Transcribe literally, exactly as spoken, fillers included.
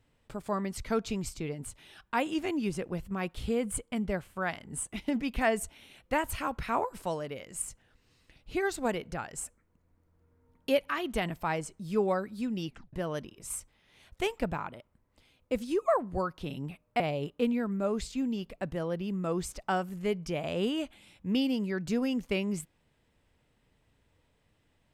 performance coaching students. I even use it with my kids and their friends because that's how powerful it is. Here's what it does. It identifies your unique abilities. Think about it. If you are working a, in your most unique ability most of the day, meaning you're doing things